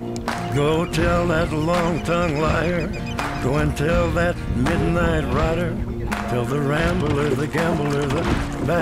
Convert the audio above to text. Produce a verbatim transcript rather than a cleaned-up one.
Go tell that long-tongued liar, go and tell that midnight rider, tell the rambler, the gambler, the